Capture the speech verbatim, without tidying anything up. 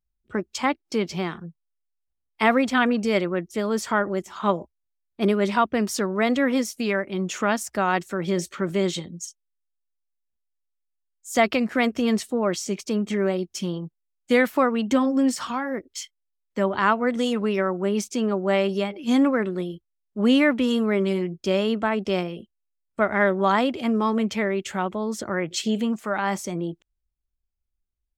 protected him. Every time he did, it would fill his heart with hope, and it would help him surrender his fear and trust God for his provisions. Second Corinthians four, sixteen through eighteen. Therefore, we don't lose heart. Though outwardly we are wasting away, yet inwardly we are being renewed day by day. For our light and momentary troubles are achieving for us an